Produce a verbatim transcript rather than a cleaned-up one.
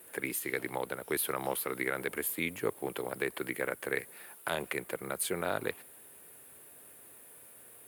caratteristica di Modena. Questa è una mostra di grande prestigio, appunto come ha detto di carattere anche internazionale.